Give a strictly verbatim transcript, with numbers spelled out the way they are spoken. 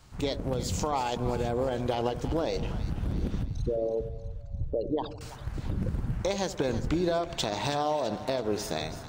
get was fried and whatever, and I like the blade. So, but yeah, it has been beat up to hell and everything.